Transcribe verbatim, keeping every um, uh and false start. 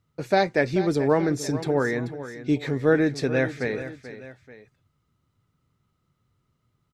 The fact that he was a Roman centurion, he converted to their faith.